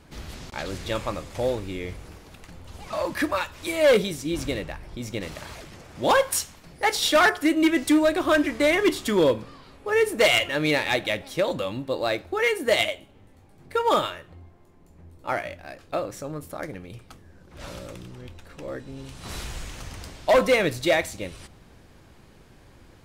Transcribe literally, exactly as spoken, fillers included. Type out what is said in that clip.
Alright, let's jump on the pole here. Oh, come on. Yeah, he's he's gonna die. He's gonna die. What? That shark didn't even do like a hundred damage to him. What is that? I mean, I, I, I killed him, but like, what is that? Come on. Alright. Oh, someone's talking to me. Um, recording. Oh, damn, it's Jax again.